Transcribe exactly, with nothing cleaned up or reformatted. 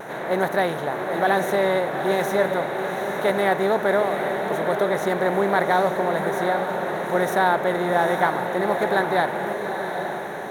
en nuestra isla. El balance, bien es cierto, que es negativo, pero por supuesto que siempre muy marcados, como les decía, por esa pérdida de camas. Tenemos que plantear